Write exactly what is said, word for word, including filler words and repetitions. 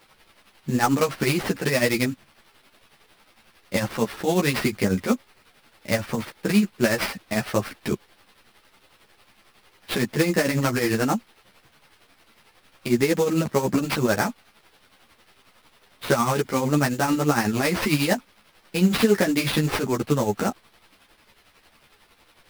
Number of phase എത്രയായിരിക്കും? F of four is equal to F of three plus F of two. So ഇത്രയും കാര്യങ്ങൾ അവിടെ എഴുതണം. ഇതേപോലുള്ള പ്രോബ്ലംസ് വരാം. സോ ആ ഒരു പ്രോബ്ലം എന്താണെന്നുള്ള അനലൈസ് ചെയ്യുക, ഇനിഷ്യൽ കണ്ടീഷൻസ് കൊടുത്തു നോക്കുക.